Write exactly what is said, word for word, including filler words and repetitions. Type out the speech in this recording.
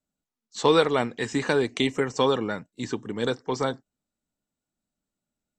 Sutherland es hija de Kiefer Sutherland y su primera esposa,